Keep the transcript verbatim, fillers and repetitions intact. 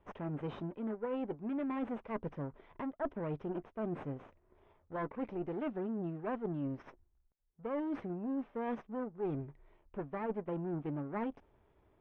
transition in a way that minimizes capital and operating expenses, while quickly delivering new revenues. Those who move first will win, provided they move in the right